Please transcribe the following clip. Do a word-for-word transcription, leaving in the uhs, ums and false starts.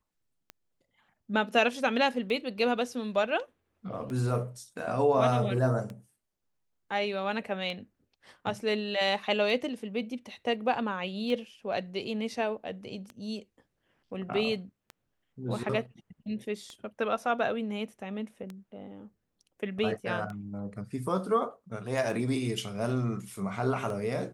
ما بتعرفش تعملها في البيت، بتجيبها بس من بره. اه بالظبط، وانا هو برضه. بلبن. ايوه وانا كمان. اصل الحلويات اللي في البيت دي بتحتاج بقى معايير، وقد ايه نشا وقد ايه دقيق اه والبيض وحاجات بالظبط. تنفش، فبتبقى صعبة قوي ان هي تتعمل في ال- في البيت يعني. كان كان في فترة كان ليا قريبي شغال في محل حلويات،